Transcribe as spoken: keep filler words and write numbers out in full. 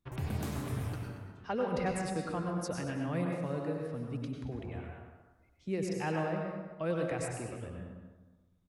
Hallo und herzlich willkommen zu einer neuen Folge von Wikipedia. Hier ist Aloy, eure Gastgeberin.